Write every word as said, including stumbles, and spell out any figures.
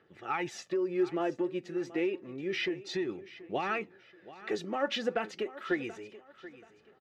I still use my bookie to this date, and you should too. Why? Because March is about to get crazy.